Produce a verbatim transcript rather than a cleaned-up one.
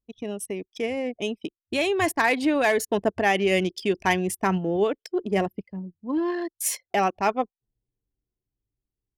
e que não sei o quê, enfim. E aí mais tarde o Aerys conta pra Arianne que o Tywin está morto, e ela fica: "What?". Ela estava